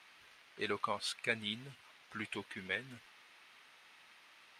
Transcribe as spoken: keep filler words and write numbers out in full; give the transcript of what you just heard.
Éloquence canine plutôt qu'humaine.